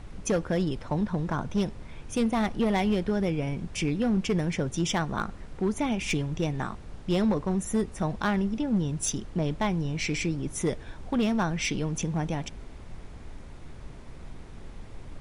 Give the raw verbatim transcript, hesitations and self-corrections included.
就可以统统搞定。现在越来越多的人只用智能手机上网，不再使用电脑。连我公司从二零一六年起，每半年实施一次互联网使用情况调查。